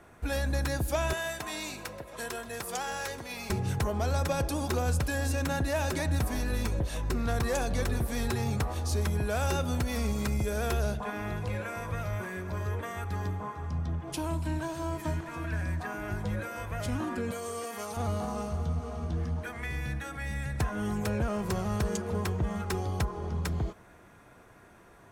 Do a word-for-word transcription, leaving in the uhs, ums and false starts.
Blended they find me, they don't define me. From Alaba to Gustin, say now they I get the feeling, now they I get the feeling. Say you love me, yeah. Jungle lover, jungle lover, jungle lover.